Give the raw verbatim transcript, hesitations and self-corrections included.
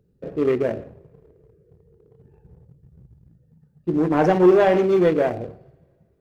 ते वेगळं आहे की माझा मुलगा आणि मी वेगळा आहे.